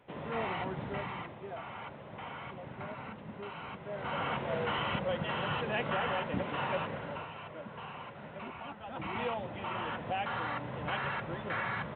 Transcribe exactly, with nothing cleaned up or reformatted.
Real into the compaction, and I can agree with it.